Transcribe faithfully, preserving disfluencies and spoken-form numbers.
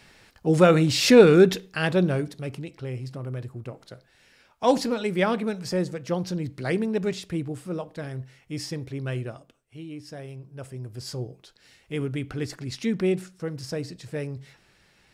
although he should add a note making it clear he's not a medical doctor. Ultimately, the argument says that Johnson is blaming the British people for the lockdown is simply made up. He is saying nothing of the sort. It would be politically stupid for him to say such a thing.